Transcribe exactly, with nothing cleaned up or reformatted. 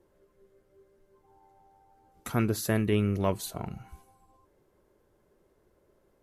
Condescending love song.